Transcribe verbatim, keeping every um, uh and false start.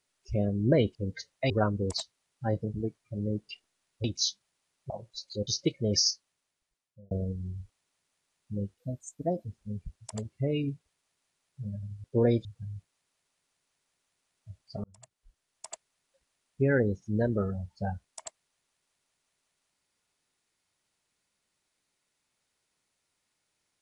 can make egg rounded. I think we can make eight. Well, so the thickness um, make that straight. I think it's okay. Uh, great. So here is the number of the